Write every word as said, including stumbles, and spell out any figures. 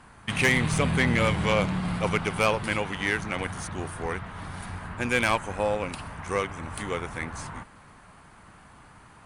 Became something of uh, of a development over years, and I went to school for it. And then alcohol and drugs and a few other things